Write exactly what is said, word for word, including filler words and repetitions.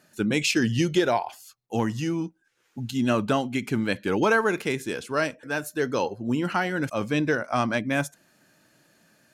to make sure you get off or you, you know, don't get convicted or whatever the case is, right? That's their goal. When you're hiring a vendor, um, Agnes,